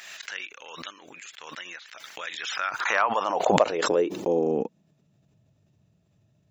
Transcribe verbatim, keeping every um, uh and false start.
tay oo dan ugu jirto dan yarta waa jirta waxyaabo badan oo ku bariiqday oo